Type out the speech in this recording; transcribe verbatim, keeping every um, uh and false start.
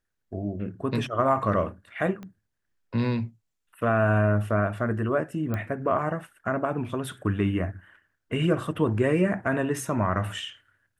وكنت شغال عقارات حلو. امم. ف... ف... فانا دلوقتي محتاج بقى اعرف انا بعد ما اخلص الكليه ايه هي الخطوه الجايه، انا لسه ما اعرفش.